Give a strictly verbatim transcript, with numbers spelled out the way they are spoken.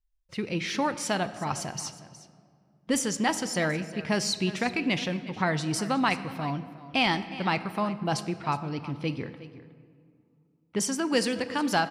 through a short setup process. This is necessary because speech recognition requires use of a microphone, and the microphone must be properly configured. This is the wizard that comes up